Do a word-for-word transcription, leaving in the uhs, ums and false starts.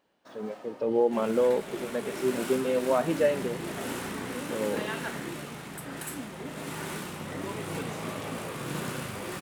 सही है, फिर तो वो मान लो किसी न किसी मूवी में वो आ ही जाएँगे। तो